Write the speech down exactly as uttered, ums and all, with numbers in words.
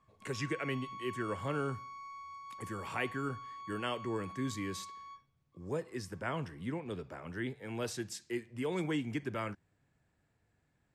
Because you could, I mean, if you're a hunter, if you're a hiker, you're an outdoor enthusiast, what is the boundary? You don't know the boundary unless it's, it, the only way you can get the boundary